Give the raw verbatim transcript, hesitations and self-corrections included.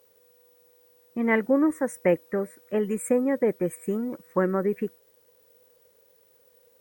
En algunos aspectos, el diseño de Tessin fue modificado.